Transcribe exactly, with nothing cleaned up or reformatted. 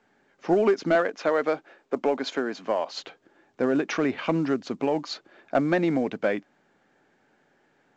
For all its merits, however, the blogosphere is vast. There are literally hundreds of blogs and many more debates